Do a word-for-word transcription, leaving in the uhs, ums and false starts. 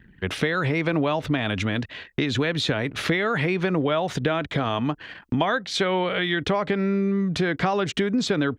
at Fairhaven Wealth Management. His website, fairhaven wealth dot com. Mark, so uh, you're talking to college students and they're